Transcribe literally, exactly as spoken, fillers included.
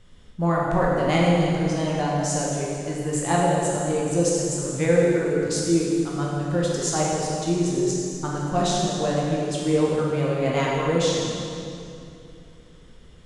More important than anything presented on this subject is this evidence of the existence of a very early dispute among the first disciples of Jesus on the question of whether he was real or merely an apparition.